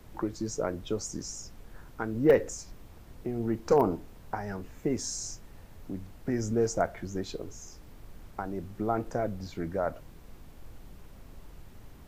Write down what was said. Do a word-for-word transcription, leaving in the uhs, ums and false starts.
democracy and justice, and yet in return I am faced with baseless accusations and a blatant disregard